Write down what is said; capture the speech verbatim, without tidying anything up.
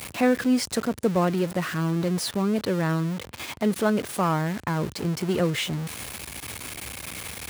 Heracles took up the body of the hound and swung it around and flung it far out into the ocean.